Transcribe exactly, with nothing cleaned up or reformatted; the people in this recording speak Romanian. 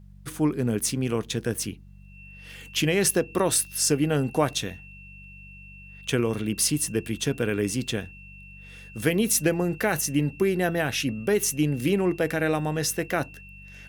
vârful înălțimilor cetății. Cine este prost să vină încoace. Celor lipsiți de pricepere le zice: veniți de mâncați din pâinea mea și beți din vinul pe care l-am amestecat,